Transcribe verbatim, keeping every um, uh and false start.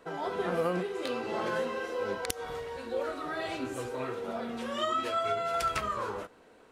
What the um, Disney one? The Lord of the Rings.